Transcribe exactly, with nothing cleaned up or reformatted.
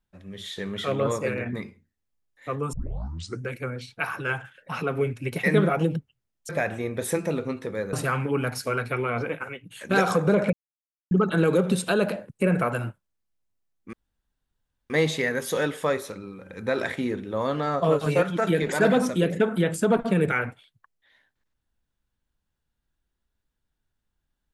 مش مش اللي هو خلاص يعني. بالاتنين. خلاص. صدقك يا باشا، احلى احلى بوينت ليك، احنا كده انت متعادلين. متعادلين، بس انت اللي كنت بادئ. خلاص يا عم، اقول لك سؤالك يلا يعني. لا خد لا بالك، انا لو جاوبت سؤالك كده نتعادلنا. ماشي، يعني ده السؤال الفيصل، ده الاخير، لو انا اه يا- خسرتك يبقى انا يكسبك كسبت. يكسب يكسبك يا نتعادل.